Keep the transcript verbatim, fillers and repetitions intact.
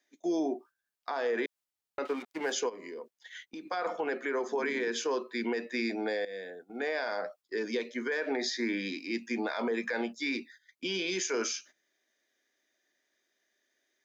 αερίου στην Ανατολική Μεσόγειο. Υπάρχουν πληροφορίες ότι με την νέα διακυβέρνηση, την αμερικανική ή ίσως